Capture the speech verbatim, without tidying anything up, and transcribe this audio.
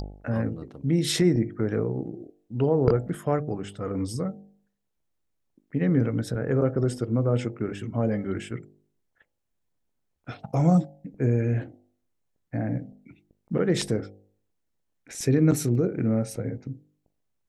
Ee, Anladım. bir şeydik böyle o, doğal olarak bir fark oluştu aramızda. Bilemiyorum, mesela ev arkadaşlarımla daha çok görüşürüm. Halen görüşürüm. Ama e, yani böyle işte. Senin nasıldı üniversite hayatın?